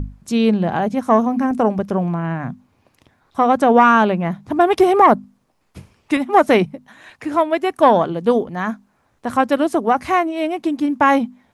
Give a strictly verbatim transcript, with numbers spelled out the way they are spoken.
จีนหรืออะไรที่เขาค่อนข้างตรงไปตรงมาเขาก็จะว่าเลยไงทำไมไม่กินให้หมดกินให้หมดสิคือเขาไม่ได้โกรธหรือดุนะแต่เขาจะรู้สึกว่าแค่นี้เองก็กินกินไป